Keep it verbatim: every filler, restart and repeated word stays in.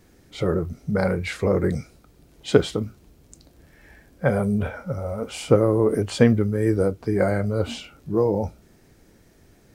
sort of managed floating system. And uh, so it seemed to me that the I M F's role